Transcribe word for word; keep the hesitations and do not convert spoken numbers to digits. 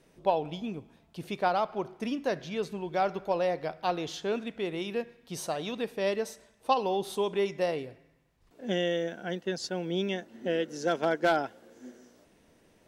Paulinho, que ficará por trinta dias no lugar do colega Alexandre Pereira, que saiu de férias, falou sobre a ideia. É, a intenção minha é desavagar